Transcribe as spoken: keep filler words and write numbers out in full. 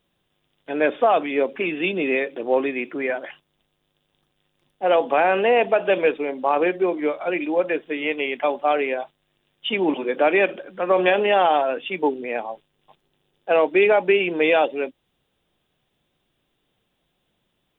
and Sabi or Pizini, the Bolidi Tuyare. I don't ban it, but the Muslim Babi, your Arilu, the Sayeni, Tautaria, Chibu, the Daria, Tadomania, Shibu Meow. And Obega B. Mayas.